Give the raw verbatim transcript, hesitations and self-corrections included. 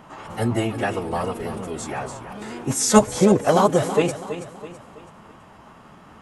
and they got a lot of enthusiasm. It's so cute. I love the face.